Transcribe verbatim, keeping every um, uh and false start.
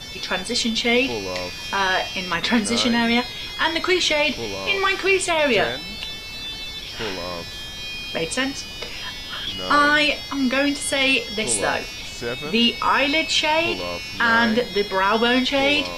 the transition shade uh, in my transition nine, area, and the crease shade in my crease area. ten, Made sense? nine, I am going to say this though. seven, the eyelid shade and the brow bone shade